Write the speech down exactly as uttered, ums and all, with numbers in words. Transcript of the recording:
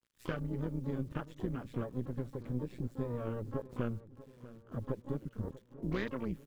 So you haven't been in touch too much lately because the conditions there are a bit, um, a bit difficult. Where do we